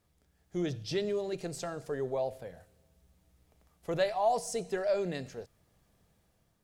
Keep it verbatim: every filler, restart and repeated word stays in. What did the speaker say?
who is genuinely concerned for your welfare. For they all seek their own interest.